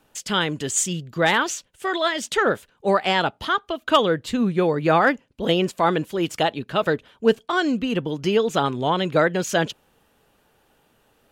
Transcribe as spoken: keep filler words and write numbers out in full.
It's time to seed grass, fertilize turf, or add a pop of color to your yard. Blaine's Farm and Fleet's got you covered with unbeatable deals on lawn and garden essentials.